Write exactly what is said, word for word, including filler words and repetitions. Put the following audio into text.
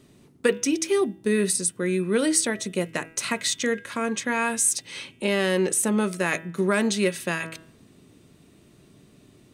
But Detail Boost is where you really start to get that textured contrast and some of that grungy effect.